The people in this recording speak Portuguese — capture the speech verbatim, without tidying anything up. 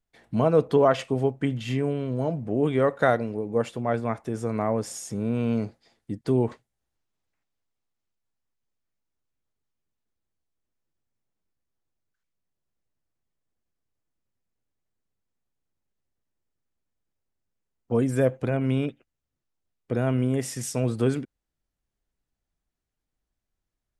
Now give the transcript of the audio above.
Mano, eu tô, acho que eu vou pedir um hambúrguer, ó, cara. um- Eu gosto mais de um artesanal assim. E tu? Pois é, pra mim, pra mim esses são os dois.